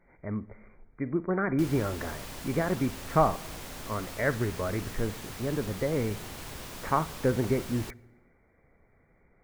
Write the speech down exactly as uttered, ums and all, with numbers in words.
And dude, we're not easy on guys. You got to be tough on everybody, because at the end of the day, talk doesn't get you